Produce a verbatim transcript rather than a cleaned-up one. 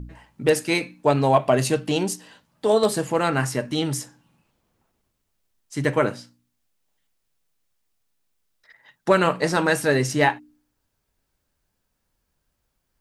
ves que cuando apareció Teams, todos se fueron hacia Teams. ¿Sí te acuerdas? Bueno, esa maestra decía,